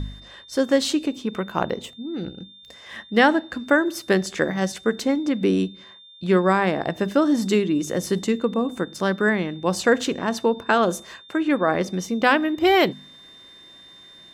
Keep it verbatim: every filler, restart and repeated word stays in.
so that she could keep her cottage. Hmm. Now the confirmed spinster has to pretend to be Uriah and fulfill his duties as the Duke of Beaufort's librarian while searching Aswell Palace for Uriah's missing diamond pin.